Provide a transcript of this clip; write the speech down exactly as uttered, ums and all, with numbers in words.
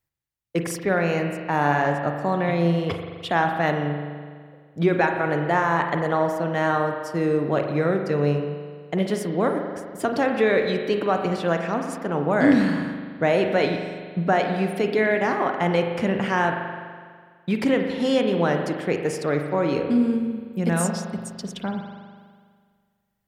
experience as a culinary chef and your background in that, and then also now to what you're doing, and it just works. Sometimes you're you think about things, you're like, how is this gonna work, right? But but you figure it out, and it couldn't have. You couldn't pay anyone to create this story for you. Mm-hmm. You know, it's, it's just her.